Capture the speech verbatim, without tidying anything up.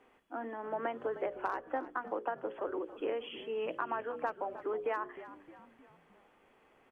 În momentul de față am căutat o soluție și am ajuns la concluzia